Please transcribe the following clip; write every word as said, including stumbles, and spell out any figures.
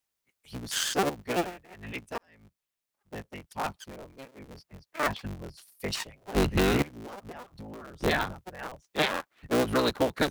he was so good, and anytime that they talked to him, it, it was his passion was fishing. Like, mm-hmm. He loved outdoors yeah. and nothing else. Yeah, it was really cool because